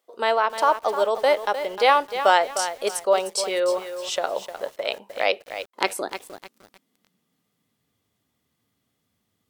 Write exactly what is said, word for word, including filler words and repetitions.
my laptop a little bit up and down, but it's going to show the thing, right? Excellent, excellent, excellent.